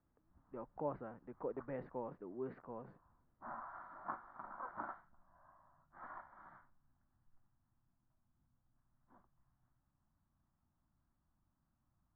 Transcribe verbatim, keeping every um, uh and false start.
your course ah, the co- the best course, the worst course.